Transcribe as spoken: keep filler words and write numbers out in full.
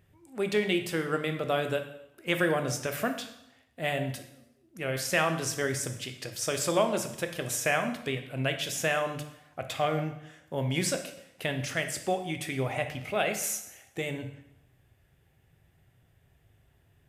We do need to remember, though, that everyone is different, and you know, sound is very subjective. So, so long as a particular sound, be it a nature sound, a tone, or music, can transport you to your happy place, then